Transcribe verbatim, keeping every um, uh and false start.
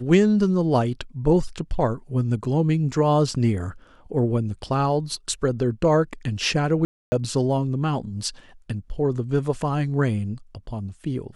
Wind and the light both depart when the gloaming draws near, or when the clouds spread their dark and shadowy webs along the mountains and pour the vivifying rain upon the field.